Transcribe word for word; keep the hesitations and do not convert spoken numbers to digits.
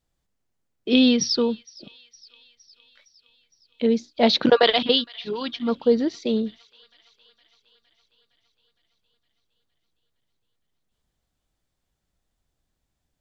Isso. Eu es- acho que o nome era Hey Jude, uma coisa assim.